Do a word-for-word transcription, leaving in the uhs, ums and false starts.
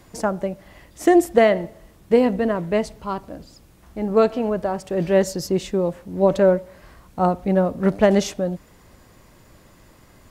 something. Since then, they have been our best partners in working with us to address this issue of water, uh, you know, replenishment.